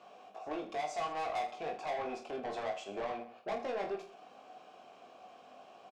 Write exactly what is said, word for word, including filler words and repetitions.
Complete guess on that. I can't tell where these cables are actually going. One thing I did